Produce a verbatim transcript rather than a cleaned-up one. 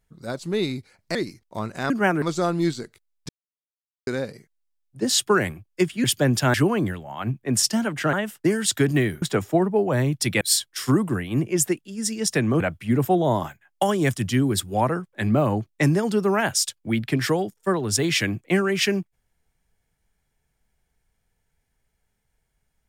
That's me, A, on Amazon Music today. This spring, if you spend time enjoying your lawn instead of drive, there's good news. The most affordable way to get True Green is the easiest and most a beautiful lawn. All you have to do is water and mow, and they'll do the rest. Weed control, fertilization, aeration.